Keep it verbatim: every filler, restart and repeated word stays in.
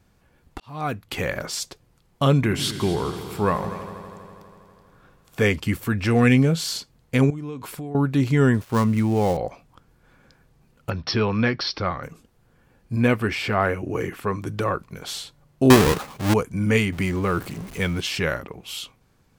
podcast underscore from. Thank you for joining us, and we look forward to hearing from you all. Until next time, never shy away from the darkness or what may be lurking in the shadows.